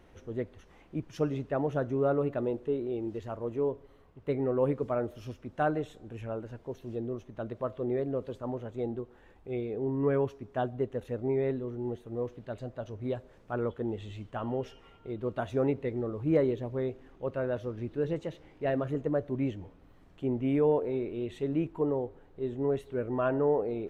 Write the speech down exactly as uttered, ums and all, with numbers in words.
los proyectos. Y solicitamos ayuda, lógicamente, en desarrollo tecnológico para nuestros hospitales. Risaralda está construyendo un hospital de cuarto nivel, nosotros estamos haciendo eh, un nuevo hospital de tercer nivel, nuestro nuevo hospital Santa Sofía, para lo que necesitamos eh, dotación y tecnología, y esa fue otra de las solicitudes hechas. Y además el tema de turismo. Quindío eh, es el ícono, es nuestro hermano, eh,